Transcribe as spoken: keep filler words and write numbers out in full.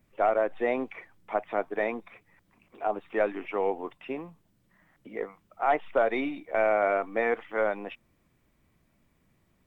տարածենք, բացատրենք ավստրիալ ժողովրդին եւ այս տարի մեր